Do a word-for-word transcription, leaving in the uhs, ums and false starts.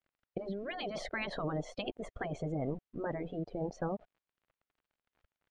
"It is really disgraceful what a state this place is in," muttered he to himself.